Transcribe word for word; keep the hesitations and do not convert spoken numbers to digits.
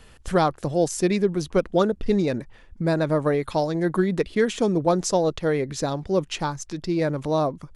Throughout the whole city there was but one opinion. Men of every calling agreed that here shone the one solitary example of chastity and of love.